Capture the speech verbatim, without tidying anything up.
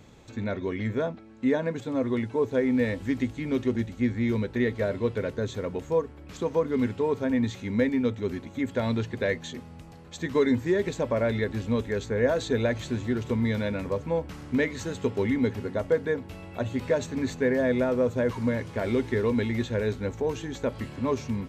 στην Αργολίδα. Οι άνεμοι στον Αργολικό θα είναι δυτική νοτιοδυτική δύο με τρία και αργότερα τέσσερα μποφόρ. Στο Βόρειο Μυρτό θα είναι ενισχυμένη νοτιοδυτική φτάνοντας και τα έξι. Στην Κορινθία και στα παράλια της Νότιας Στερεάς, ελάχιστες γύρω στο μείον έναν βαθμό, μέγιστες το πολύ μέχρι δεκαπέντε. Αρχικά στην Στερεά Ελλάδα θα έχουμε καλό καιρό με λίγες αραιές νεφώσεις, θα πυκνώσουν